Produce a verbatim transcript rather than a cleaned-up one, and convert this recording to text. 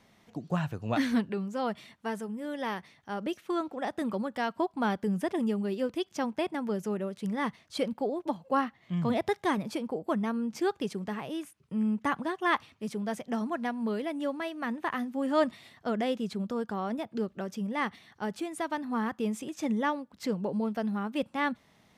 cũng qua phải không ạ? Đúng rồi. Và giống như là uh, Bích Phương cũng đã từng có một ca khúc mà từng rất là nhiều người yêu thích trong Tết năm vừa rồi, đó chính là Chuyện cũ bỏ qua. Ừ. Có nghĩa tất cả những chuyện cũ của năm trước thì chúng ta hãy um, tạm gác lại để chúng ta sẽ đón một năm mới là nhiều may mắn và an vui hơn. Ở đây thì chúng tôi có nhận được đó chính là uh, chuyên gia văn hóa tiến sĩ Trần Long, trưởng bộ môn văn hóa Việt Nam.